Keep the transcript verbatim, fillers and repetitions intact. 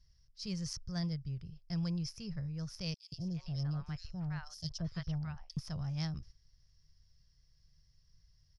She is a splendid beauty, and when you see her, you'll say any fellow might be proud of such a bride, and so I am.